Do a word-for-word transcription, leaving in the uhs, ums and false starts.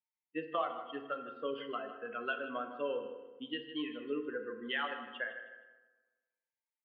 This dog was just under socialized at eleven months old. He just needed a little bit of a reality check.